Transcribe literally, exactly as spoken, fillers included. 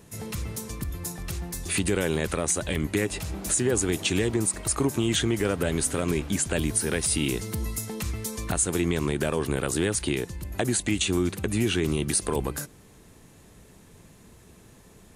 Федеральная трасса Эм пять связывает Челябинск с крупнейшими городами страны и столицей России. А современные дорожные развязки обеспечивают движение без пробок.